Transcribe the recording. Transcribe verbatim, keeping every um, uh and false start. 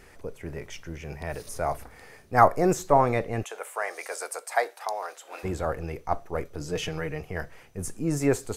put through the extrusion head itself. Now, installing it into the frame, because it's a tight tolerance when these are in the upright position right in here, it's easiest to